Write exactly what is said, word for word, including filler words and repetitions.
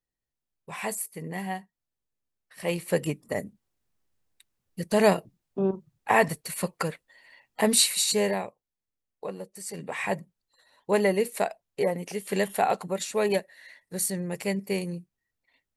وحست إنها خايفة جدًا. يا ترى إمم. قعدت تفكّر أمشي في الشارع والّا أتصل بحد والّا ألِف يعني تلِف لَفّة أكبر شوية بس من مكان تاني.